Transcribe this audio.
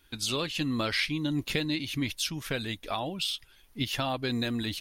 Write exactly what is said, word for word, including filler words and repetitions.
Mit solchen Maschinen kenne ich mich zufällig aus, ich habe nämlich